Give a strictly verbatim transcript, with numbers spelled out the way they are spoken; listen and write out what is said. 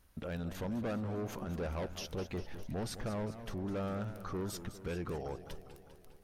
und einen Fernbahnhof an der Hauptstrecke Moskau–Tula–Kursk–Belgorod.